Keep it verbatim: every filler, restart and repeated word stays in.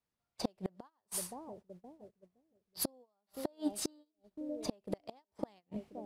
take the bus. The bus. The bus. 坐飞机 take the airplane.